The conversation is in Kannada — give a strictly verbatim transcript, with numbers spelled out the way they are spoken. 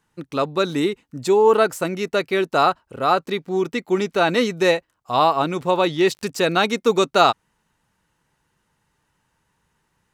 ಕ್ಲಬ್ಬಲ್ಲಿ ಜೋರಾಗ್ ಸಂಗೀತ ಕೇಳ್ತಾ ರಾತ್ರಿ ಪೂರ್ತಿ ಕುಣೀತಾನೇ ಇದ್ದೆ, ಆ ಅನುಭವ ಎಷ್ಟ್ ಚೆನ್ನಾಗಿತ್ತು ಗೊತ್ತಾ!